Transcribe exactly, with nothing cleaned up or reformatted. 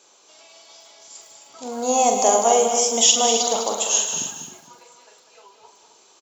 не давай смешно если хочешь